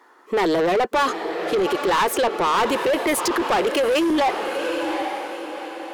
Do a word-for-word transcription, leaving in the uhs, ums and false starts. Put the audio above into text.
நல்ல வேலைப்பா, இன்னைக்கு கிளாஸ்ல பாதி பேர் டெஸ்டுக்கு படிக்கவே இல்லை.